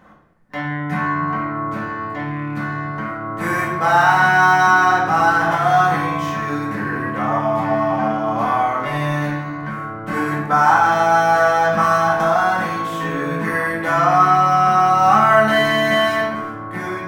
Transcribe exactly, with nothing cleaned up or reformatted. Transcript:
Goodbye, my honey sugar darling. Goodbye, my honey sugar darling.